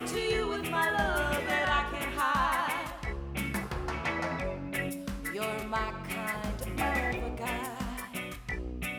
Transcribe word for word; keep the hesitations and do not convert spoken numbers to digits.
to you with my love that I can't hide. You're my kind of a guy.